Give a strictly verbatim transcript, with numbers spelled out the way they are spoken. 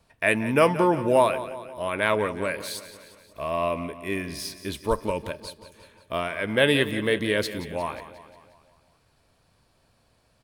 And number one on our list um, is, is Brooke Lopez. Uh, and many of you may be asking why.